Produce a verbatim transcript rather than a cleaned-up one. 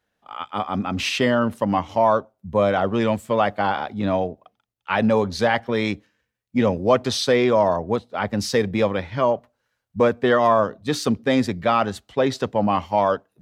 I, I'm, I'm sharing from my heart, but I really don't feel like I, you know, I know exactly, you know, what to say or what I can say to be able to help. But there are just some things that God has placed upon my heart